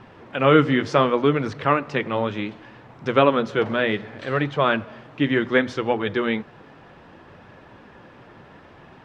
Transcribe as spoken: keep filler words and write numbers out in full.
an overview of some of Illumina's current technology developments we've made and really try and give you a glimpse of what we're doing.